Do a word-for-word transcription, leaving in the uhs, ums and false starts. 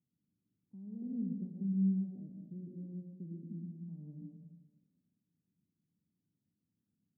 Ireland and dropping New York at Great Wolf City in Iowa.